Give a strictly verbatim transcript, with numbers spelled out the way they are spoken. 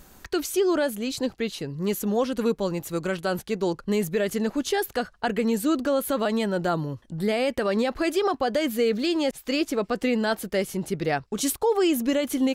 Кто в силу различных причин не сможет выполнить свой гражданский долг на избирательных участках, организует голосование на дому. Для этого необходимо подать заявление с третьего по тринадцатое сентября. Участковые избирательные